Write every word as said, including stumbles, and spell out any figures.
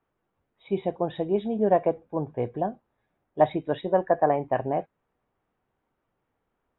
Si s'aconseguís millorar aquest punt feble, la situació del català a Internet